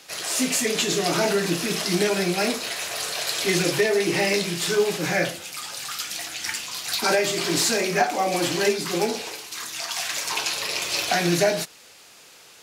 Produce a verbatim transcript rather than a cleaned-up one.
Six inches or one hundred fifty mil in length is a very handy tool to have. But as you can see, that one was reasonable, and there's